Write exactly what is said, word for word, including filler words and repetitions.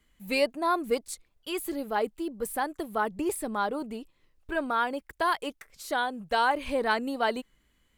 Vietnam ਵਿੱਚ ਇਸ ਰਵਾਇਤੀ ਬਸੰਤ ਵਾਢੀ ਸਮਾਰੋਹ ਦੀ ਪ੍ਰਮਾਣਿਕਤਾ ਇੱਕ ਸ਼ਾਨਦਾਰ ਹੈਰਾਨੀ ਵਾਲੀ